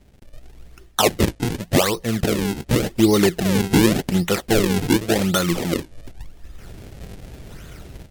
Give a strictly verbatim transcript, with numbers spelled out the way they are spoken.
Ha participado en revistas y boletines de distintas provincias de Andalucía.